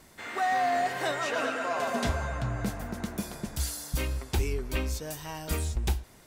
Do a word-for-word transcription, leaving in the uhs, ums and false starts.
There is a house